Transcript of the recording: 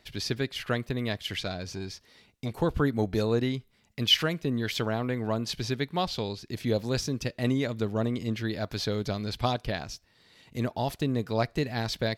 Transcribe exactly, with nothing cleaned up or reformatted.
specific strengthening exercises, incorporate mobility, and strengthen your surrounding run-specific muscles if you have listened to any of the running injury episodes on this podcast. An often neglected aspect